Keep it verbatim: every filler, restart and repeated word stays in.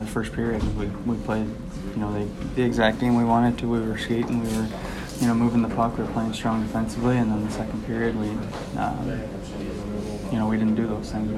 The first period, we, we played, you know, the, the exact game we wanted to. We were skating, we were, you know, moving the puck. We were playing strong defensively, and then the second period, we, um, you know, we didn't do those things.